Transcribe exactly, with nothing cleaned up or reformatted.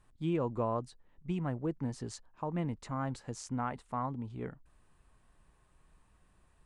Ye, O gods, be my witnesses, how many times has night found me here.